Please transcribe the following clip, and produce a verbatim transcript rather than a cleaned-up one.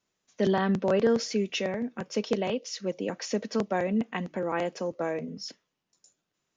The lambdoidal suture articulates with the occipital bone and parietal bones.